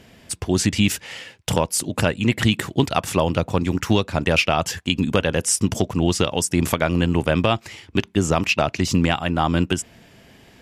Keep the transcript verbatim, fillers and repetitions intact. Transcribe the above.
Positiv. Trotz Ukraine-Krieg und abflauender Konjunktur kann der Staat gegenüber der letzten Prognose aus dem vergangenen November mit gesamtstaatlichen Mehreinnahmen bis